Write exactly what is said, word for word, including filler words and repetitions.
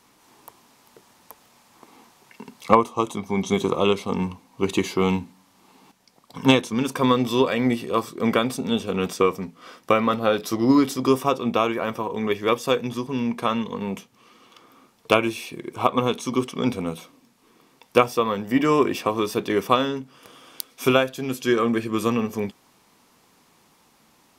Aber trotzdem funktioniert das alles schon richtig schön. Naja, zumindest kann man so eigentlich auf, im ganzen Internet surfen, weil man halt zu Google Zugriff hat und dadurch einfach irgendwelche Webseiten suchen kann und dadurch hat man halt Zugriff zum Internet. Das war mein Video, ich hoffe es hat dir gefallen. Vielleicht findest du hier irgendwelche besonderen Funktionen.